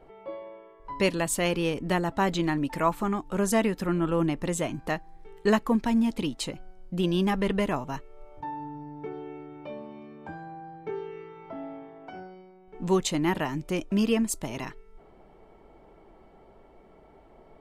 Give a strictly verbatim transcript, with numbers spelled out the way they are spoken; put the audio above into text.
Per la serie Dalla pagina al microfono, Rosario Tronnolone presenta L'accompagnatrice di Nina Berberova. Voce narrante Miriam Spera.